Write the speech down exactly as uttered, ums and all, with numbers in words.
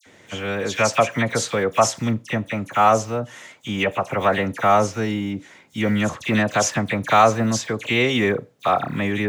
Já já sabe como é que eu sou, eu passo muito tempo em casa e, epá, trabalho em casa e e a minha rotina é estar sempre em casa e não sei o quê e, pá, a maioria